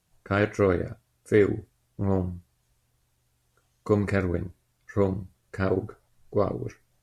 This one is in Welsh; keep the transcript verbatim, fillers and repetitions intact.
Caerdroea, Fyw, Mhlwm, Cwm Cerwyn, Rhwng, Cawg, Gwawr